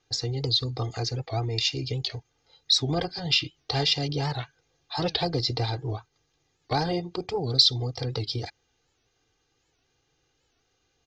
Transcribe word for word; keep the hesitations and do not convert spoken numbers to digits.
sanye da zoben azurfa mai shegen kyau. Sumar kanshi ta sha gyara har ta gaji da haduwa. Bayan fitowar su motar da ke